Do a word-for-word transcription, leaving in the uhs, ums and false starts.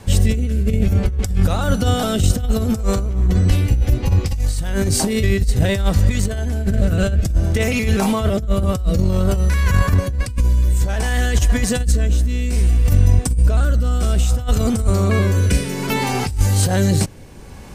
Kardeş dağına sensiz hayat güzel değil maraqlı. Felek bize çekti kardeş dağına sensiz